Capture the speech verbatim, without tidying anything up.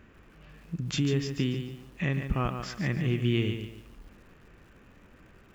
G S T, N Parks and A V A.